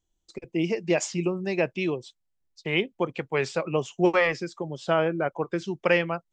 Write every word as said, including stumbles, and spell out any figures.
que te dije, de asilos negativos, ¿sí? Porque pues los jueces, como sabes, la Corte Suprema